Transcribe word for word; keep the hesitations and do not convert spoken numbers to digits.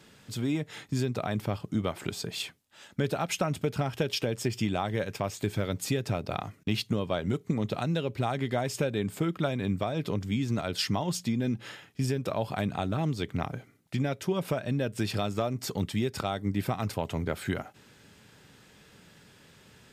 Sie sind einfach überflüssig. Mit Abstand betrachtet stellt sich die Lage etwas differenzierter dar. Nicht nur, weil Mücken und andere Plagegeister den Vöglein in Wald und Wiesen als Schmaus dienen, sie sind auch ein Alarmsignal. Die Natur verändert sich rasant und wir tragen die Verantwortung dafür.